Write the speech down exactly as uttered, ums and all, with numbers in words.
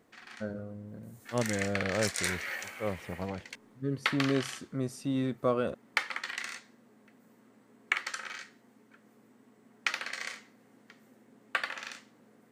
Heu, Non mais heu, ouais, c'est c'est ça, c'est vraiment même si Mess Messi paraît